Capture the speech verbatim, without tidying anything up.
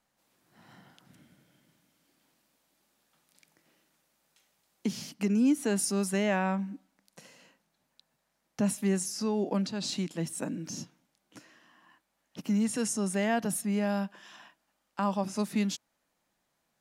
Ich genieße es so sehr, dass wir so unterschiedlich sind. Ich genieße es so sehr, dass wir auch auf so vielen